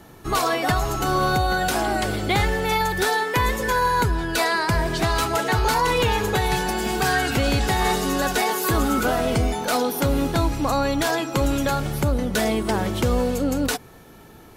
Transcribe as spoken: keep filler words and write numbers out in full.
Mùa đông buồn, đêm yêu thương đến ngưỡng nhà, chào một năm mới yên bình, bởi vì Tết là Tết sum vầy, cầu sung túc mọi nơi cùng đón xuân về và chung.